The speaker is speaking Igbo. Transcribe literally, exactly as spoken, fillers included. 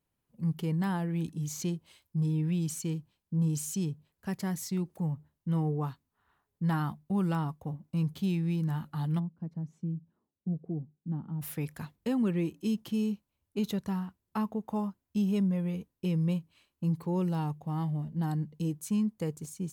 nke narị ise na iri ise na isii kachasị ukwuu n'ụwa na ụlọ akụ nke iri na anọ kachasị ukwuu n'Afrịka. Enwere ike ịchọta akụkọ ihe mere eme nke ụlọ akụ ahụ na eighteen thirty-six